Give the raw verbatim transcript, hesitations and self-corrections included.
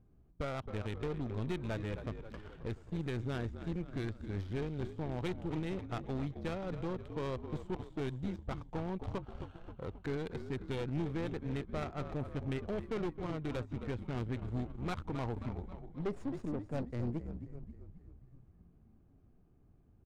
par des rebelles ougandais de l'A D F. Et si les uns estiment que ces jeunes sont retournés à Oicha, d'autres sources disent par contre que cette nouvelle n'est pas à confirmer. On fait le point de la situation avec vous, Marc Marofimo. Les sources locales indiquent